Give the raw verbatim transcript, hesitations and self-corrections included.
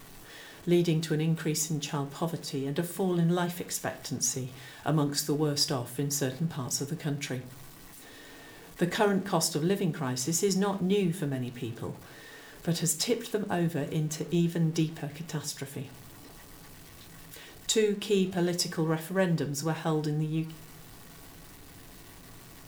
leading to an increase in child poverty and a fall in life expectancy amongst the worst off in certain parts of the country. The current cost of living crisis is not new for many people, but has tipped them over into even deeper catastrophe. Two key political referendums were held in the U K